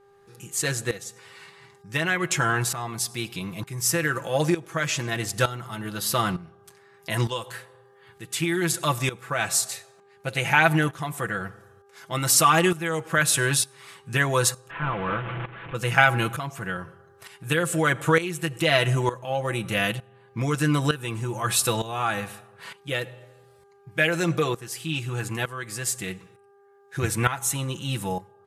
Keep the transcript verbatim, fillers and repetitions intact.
It says this, "Then I returned," Solomon speaking, "and considered all the oppression that is done under the sun. And look, the tears of the oppressed, but they have no comforter. On the side of their oppressors there was power, but they have no comforter. Therefore I praise the dead who are already dead, more than the living who are still alive. Yet better than both is he who has never existed, who has not seen the evil,